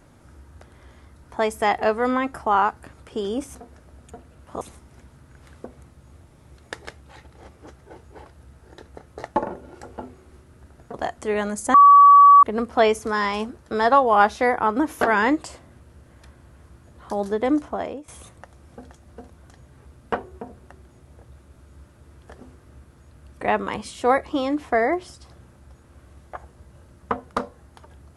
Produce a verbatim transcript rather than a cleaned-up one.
Place that over my clock piece. Pull. Pull that through on the side. I'm going to place my metal washer on the front. Hold it in place. Grab my shorthand first.